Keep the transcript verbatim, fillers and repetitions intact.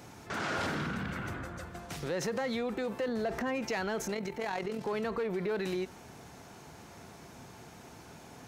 वैसे तो यूट्यूब ते लखां ही चैनल्स ने जिथे आए दिन कोई ना कोई वीडियो रिलीज